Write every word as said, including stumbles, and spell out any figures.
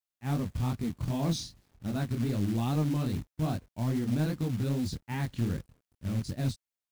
out-of-pocket costs. Now, that could be a lot of money, but are your medical bills accurate? Now, it's estimated